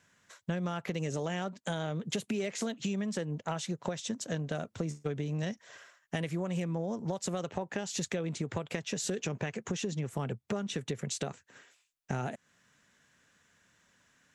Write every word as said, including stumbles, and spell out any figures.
No marketing is allowed. Um, just be excellent humans and ask your questions, and uh, please enjoy being there. And if you want to hear more, lots of other podcasts, just go into your podcatcher, search on Packet Pushers, and you'll find a bunch of different stuff. Uh,